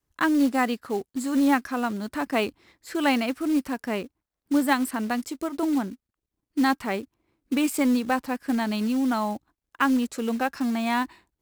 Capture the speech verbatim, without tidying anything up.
आंनि गारिखौ जुनिया खालामनो थाखाय सोलायनायफोरनि थाखाय मोजां सानदांथिफोर दंमोन, नाथाय बेसेननि बाथ्रा खोनानायनि उनाव आंनि थुलुंगाखांनाया